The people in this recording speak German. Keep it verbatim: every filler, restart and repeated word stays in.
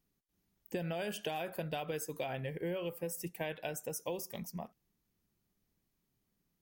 Der neue Stahl kann dabei sogar eine höhere Festigkeit als das Ausgangsmatt.